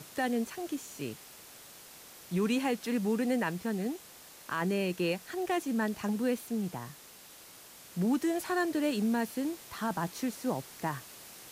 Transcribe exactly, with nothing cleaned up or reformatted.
없다는 창기 씨. 요리할 줄 모르는 남편은 아내에게 한 가지만 당부했습니다. 모든 사람들의 입맛은 다 맞출 수 없다.